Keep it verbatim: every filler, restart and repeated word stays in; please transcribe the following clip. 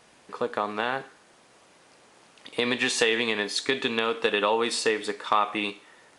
Click on that. Image is saving, and it's good to note that it always saves a copy